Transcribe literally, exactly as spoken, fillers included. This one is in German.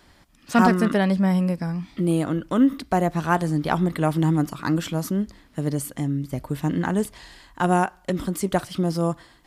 Sonntag haben, sind wir da nicht mehr hingegangen. Nee, und, und bei der Parade sind die auch mitgelaufen, da haben wir uns auch angeschlossen, weil wir das ähm, sehr cool fanden alles. Aber im Prinzip dachte ich mir so,